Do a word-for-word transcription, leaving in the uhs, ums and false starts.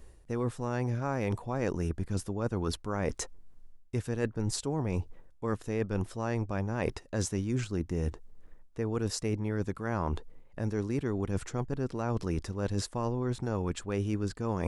They were flying high and quietly because the weather was bright. If it had been stormy, or if they had been flying by night, as they usually did, they would have stayed nearer the ground, and their leader would have trumpeted loudly to let his followers know which way he was going.